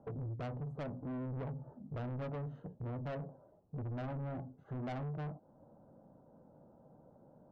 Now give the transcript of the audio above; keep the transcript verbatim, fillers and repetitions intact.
Pakistan, India, Bangladesh, Nepal, Birmania, Sri Lanka,